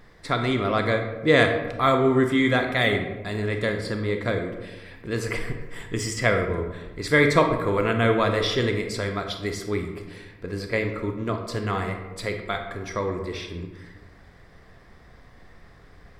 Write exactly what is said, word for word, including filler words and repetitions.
chuck an email, I go, yeah, I will review that game, and then they don't send me a code. But there's a, this is terrible. It's very topical, and I know why they're shilling it so much this week. But there's a game called Not Tonight, Take Back Control Edition.